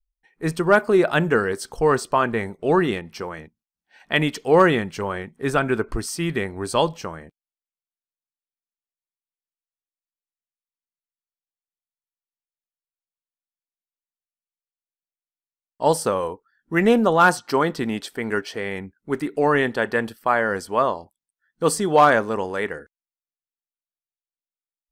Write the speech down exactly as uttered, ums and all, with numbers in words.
is directly under its corresponding orient joint, and each orient joint is under the preceding result joint. Also, rename the last joint in each finger chain with the orient identifier as well. You'll see why a little later.